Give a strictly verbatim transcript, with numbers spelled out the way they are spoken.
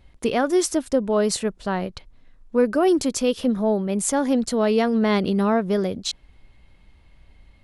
The eldest of the boys replied, "We're going to take him home and sell him to a young man in our village."